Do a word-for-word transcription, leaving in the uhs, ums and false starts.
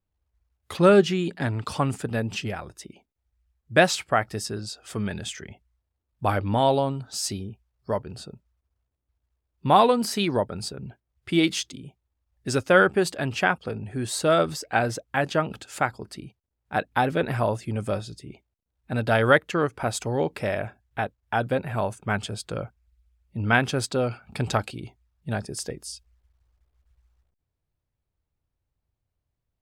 Clergy and Confidentiality: Best Practices for Ministry by Marlon C. Robinson. Marlon C. Robinson, P H D, is a therapist and chaplain who serves as adjunct faculty at AdventHealth University and a director of pastoral care at AdventHealth Manchester in Manchester, Kentucky, United States.